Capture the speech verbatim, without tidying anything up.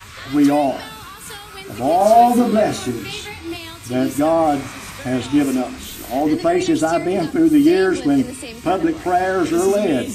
we are of all the blessings that God has given us. All the places I've been through the years when public prayers are led,